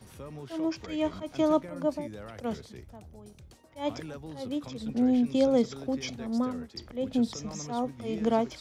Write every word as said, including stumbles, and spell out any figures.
Потому что я хотела поговорить просто с тобой. Пять отправитель, не делай скучно, мама, сплетница, в зал поиграть.